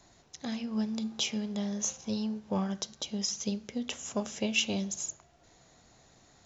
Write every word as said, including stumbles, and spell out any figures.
I went to the sea world to see beautiful fishes.